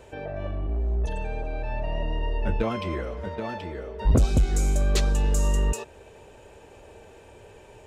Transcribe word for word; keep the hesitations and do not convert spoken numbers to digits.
Adagio, adagio, adagio.